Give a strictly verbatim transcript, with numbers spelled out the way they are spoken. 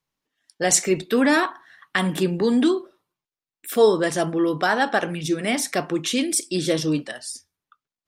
L'escriptura en kimbundu fou desenvolupada per missioners caputxins i jesuïtes.